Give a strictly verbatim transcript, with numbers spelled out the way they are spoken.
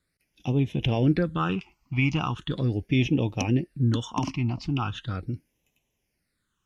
Aber wir vertrauen dabei weder auf die europäischen Organe noch auf die Nationalstaaten.